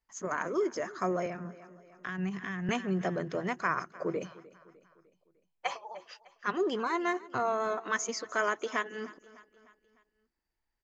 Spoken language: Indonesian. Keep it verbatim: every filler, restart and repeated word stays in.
Selalu aja kalau yang aneh-aneh minta bantuannya ke aku deh. Eh, kamu gimana? Eh, masih suka latihan